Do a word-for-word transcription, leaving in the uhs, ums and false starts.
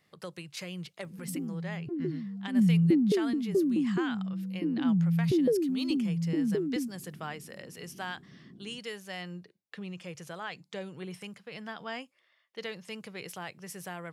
there'll be change every single day. Mm-hmm. And I think the challenges we have in our profession as communicators and business advisors is that leaders and communicators alike don't really think of it in that way. They don't think of it as like, this is our